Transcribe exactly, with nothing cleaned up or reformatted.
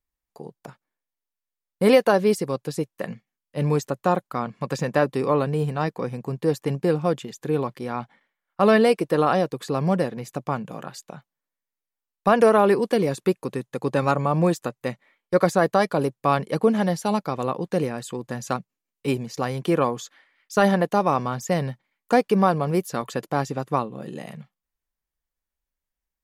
kuutta. Neljä tai viisi vuotta sitten. En muista tarkkaan, mutta sen täytyy olla niihin aikoihin, kun työstin Bill Hodges-trilogiaa. Aloin leikitellä ajatuksella modernista Pandorasta. Pandora oli utelias pikkutyttö, kuten varmaan muistatte, joka sai taikalippaan, ja kun hänen salakaavalla uteliaisuutensa, ihmislajin kirous, sai hänet avaamaan sen, kaikki maailman vitsaukset pääsivät valloilleen.